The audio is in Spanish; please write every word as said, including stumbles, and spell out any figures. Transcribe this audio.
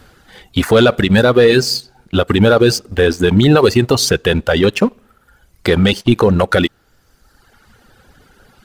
Y fue la primera vez, la primera vez desde mil novecientos setenta y ocho que México no calificó.